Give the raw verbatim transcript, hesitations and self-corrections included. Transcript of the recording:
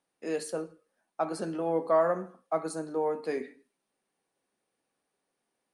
uasal, agus an leor garbham agus an leor dú.